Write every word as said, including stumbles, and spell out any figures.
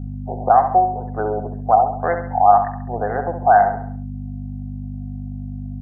Examples include plans for a park where there is a plan,